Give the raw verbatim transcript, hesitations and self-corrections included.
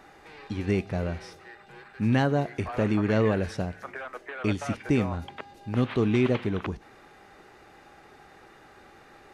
y décadas. Nada está librado al azar. El sistema no tolera que lo cuestionen.